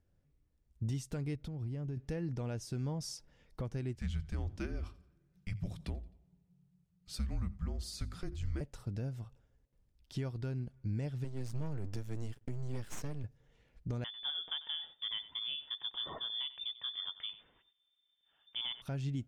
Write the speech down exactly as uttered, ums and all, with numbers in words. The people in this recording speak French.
Distinguait-on rien de tel dans la semence quand elle était jetée en terre? Et pourtant, selon le plan secret du maître d'œuvre, qui ordonne merveilleusement le devenir universel dans la fragilité